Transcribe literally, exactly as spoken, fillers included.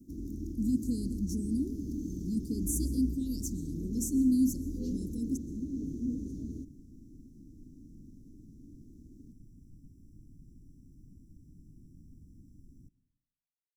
You could journal. You could sit in quiet time or listen to music while focusing.